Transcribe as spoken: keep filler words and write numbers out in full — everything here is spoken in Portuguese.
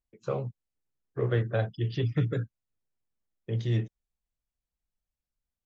Então, aproveitar aqui que tem que